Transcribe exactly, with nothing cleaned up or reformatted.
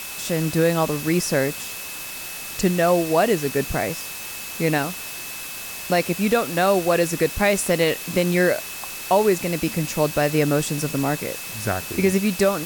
and doing all the research to know what is a good price, you know? Like, if you don't know what is a good price, then it then you're always going to be controlled by the emotions of the market. Exactly. Because if you don't